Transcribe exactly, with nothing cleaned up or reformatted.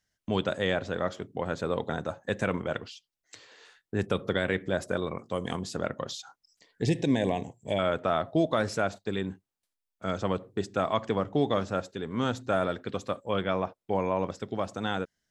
muita E R C kaksikymmentä-pohjaisia tokeneita Ethereum-verkossa. Ja sitten totta kai Ripple ja Stellar toimii omissa verkoissaan. Ja sitten meillä on äh, tämä kuukausisäästötilin. Äh, sä voit pistää aktivoida kuukausisäästötilin myös täällä, eli tuosta oikealla puolella olevasta kuvasta näet,